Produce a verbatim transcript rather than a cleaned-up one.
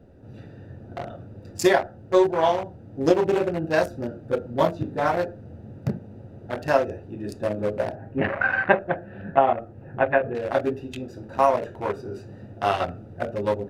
Um, so yeah, overall, a little bit of an investment, but once you've got it, I tell you, you just don't go back. um, I've had to, I've been teaching some college courses um, at the local